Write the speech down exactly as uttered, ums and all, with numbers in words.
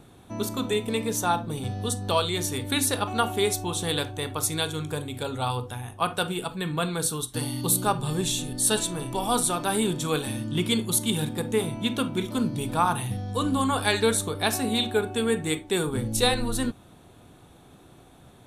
उसको देखने के साथ में ही उस तौलिए से फिर से अपना फेस पोंछने लगते हैं, पसीना जो उनका निकल रहा होता है। और तभी अपने मन में सोचते हैं उसका भविष्य सच में बहुत ज्यादा ही उज्जवल है, लेकिन उसकी हरकतें ये तो बिल्कुल बेकार हैं। उन दोनों एल्डर्स को ऐसे हील करते हुए देखते हुए चैन वुजिन